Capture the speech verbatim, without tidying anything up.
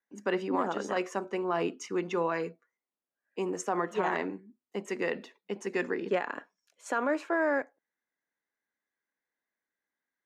But if you want no, just no. like something light to enjoy in the summertime, yeah. it's a good it's a good read. Yeah. Summer's for